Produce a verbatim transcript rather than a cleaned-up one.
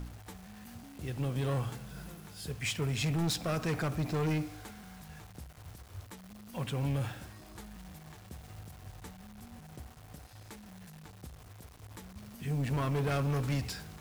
Jedno bylo ze epištoly Židům z páté kapitoly o tom, že už máme dávno být